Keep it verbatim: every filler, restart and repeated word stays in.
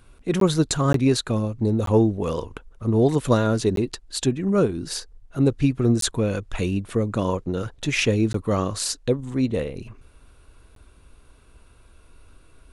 It was the tidiest garden in the whole world, and all the flowers in it stood in rows, and the people in the square paid for a gardener to shave the grass every day.